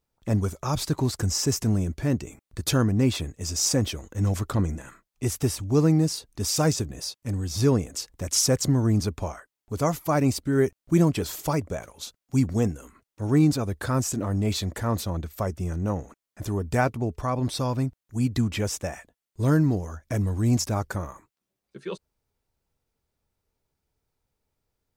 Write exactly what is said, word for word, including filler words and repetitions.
And with obstacles consistently impending, determination is essential in overcoming them. It's this willingness, decisiveness, and resilience that sets Marines apart. With our fighting spirit, we don't just fight battles, we win them. Marines are the constant our nation counts on to fight the unknown. And through adaptable problem solving, we do just that. Learn more at marines dot com. It feels